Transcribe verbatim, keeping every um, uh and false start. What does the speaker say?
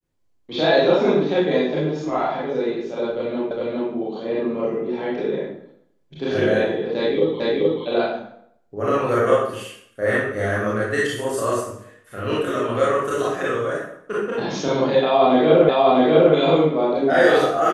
مش عارف انت اصلا بتحب يعني تحب تسمع حاجه زي سلام بنوب وخيال مر بيه حاجه كده يعني، بتفرق آه، يعني بتعجبك بتعجبك ولا لا؟ وانا ما جربتش فاهم يعني، ما ما اديتش فرصه اصلا، فممكن لما اجرب تطلع حلوه بقى. بس انا اه انا اجرب اه انا اجرب الاول بعدين ايوه،